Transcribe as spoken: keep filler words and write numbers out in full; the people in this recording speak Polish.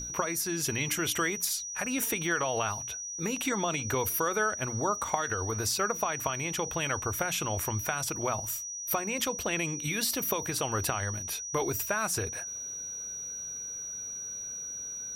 prices and interest rates? How do you figure it all out? Make your money go further and work harder with a certified financial planner professional from Facet Wealth. Financial planning used to focus on retirement, but with Facet,